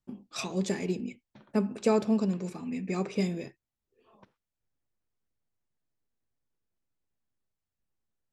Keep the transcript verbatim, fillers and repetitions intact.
豪宅里面，那交通可能不方便，比较偏远。